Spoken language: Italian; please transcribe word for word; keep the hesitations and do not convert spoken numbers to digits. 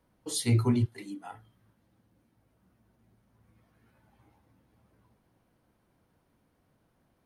Secoli prima.